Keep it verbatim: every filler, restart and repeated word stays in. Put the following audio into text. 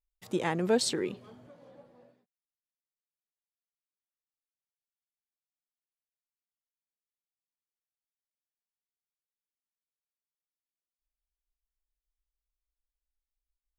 fiftieth anniversary.